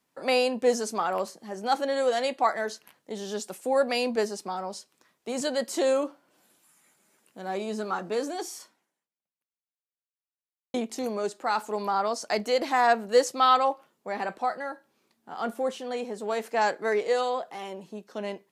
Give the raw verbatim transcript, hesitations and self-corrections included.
main business models. It has nothing to do with any partners. These are just the four main business models. These are the two that I use in my business. The two most profitable models. I did have this model where I had a partner. Uh, unfortunately, his wife got very ill and he couldn't